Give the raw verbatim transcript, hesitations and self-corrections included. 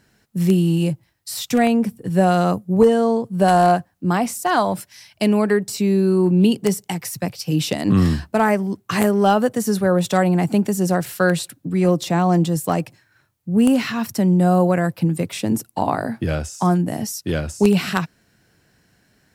the strength, the will, the myself in order to meet this expectation. Mm. But I I love that this is where we're starting. And I think this is our first real challenge is like, we have to know what our convictions are yes. on this. Yes. We have